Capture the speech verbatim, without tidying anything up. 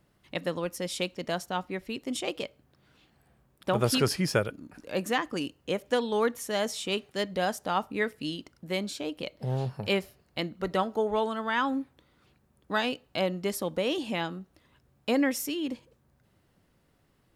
If the Lord says shake the dust off your feet, then shake it. Don't but that's because he said it. Exactly. If the Lord says shake the dust off your feet, then shake it. Mm-hmm. If and but don't go rolling around, right? And disobey him. Intercede.